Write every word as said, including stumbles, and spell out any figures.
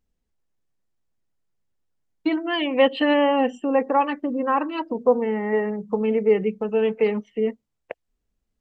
Film invece sulle cronache di Narnia, tu come, come li vedi? Cosa ne pensi?